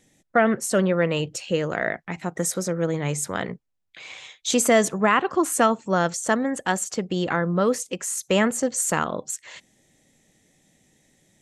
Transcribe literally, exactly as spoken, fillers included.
From Sonia Renee Taylor. I thought this was a really nice one. She says, radical self-love summons us to be our most expansive selves.